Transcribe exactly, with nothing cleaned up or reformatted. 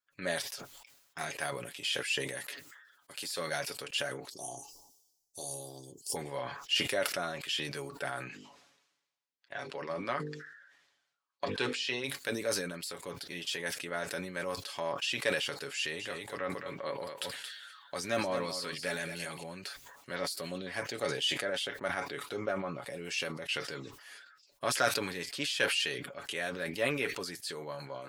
mert általában a kisebbségek a kiszolgáltatottságuknál fogva sikertelenek, és egy idő után elporladnak. A többség pedig azért nem szokott irítséget kiváltani, mert ott, ha sikeres a többség, akkor ott az nem arról szól, hogy velem mi a gond, mert azt tudom mondani, hogy hát ők azért sikeresek, mert hát ők többen vannak, erősebbek, stb. Azt látom, hogy egy kisebbség, aki elvileg gyengébb pozícióban van,